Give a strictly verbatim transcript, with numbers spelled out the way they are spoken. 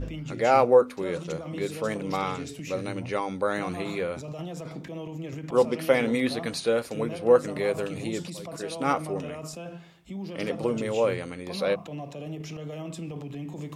a guy I worked with, a good friend of mine by the name of John Brown. He uh, real big fan of music and stuff, and we was working together, and he had played Chris Knight for me, and it blew me away. I mean, he just